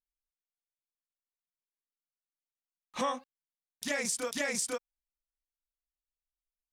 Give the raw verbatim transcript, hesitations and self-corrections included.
Huh? Gangsta, gangsta.